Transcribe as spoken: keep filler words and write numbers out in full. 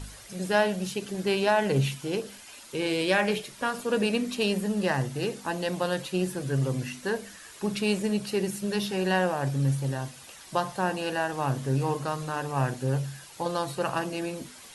Güzel bir şekilde yerleşti. Ee, yerleştikten sonra benim çeyizim geldi. Annem bana çeyiz hazırlamıştı. Bu çeyizin içerisinde şeyler vardı mesela. Battaniyeler vardı, yorganlar vardı. Ondan sonra annemin